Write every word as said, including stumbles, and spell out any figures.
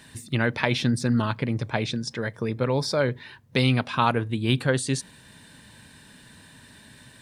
you know, patients and marketing to patients directly, but also being a part of the ecosystem.